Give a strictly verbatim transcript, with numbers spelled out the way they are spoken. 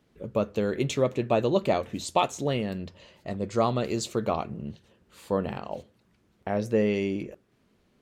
but they're interrupted by the lookout, who spots land, and the drama is forgotten for now. As they